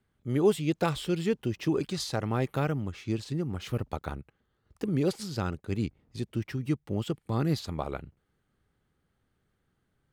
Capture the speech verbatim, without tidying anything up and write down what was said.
مےٚ اوس یہ تاثر ز تہۍ چھو أکس سرمایہ کار مشیر سٕندِ مشورٕ پکان، تہٕ مےٚ ٲس نہٕ زانٛکٲری ز تہۍ چھو یہ پونٛسہٕ پانے سنبالان۔